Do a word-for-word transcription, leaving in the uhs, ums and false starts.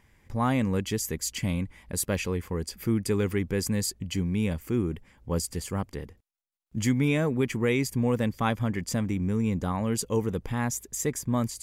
Supply and logistics chain, especially for its food delivery business, Jumia Food, was disrupted. Jumia, which raised more than five hundred seventy million dollars over the past six months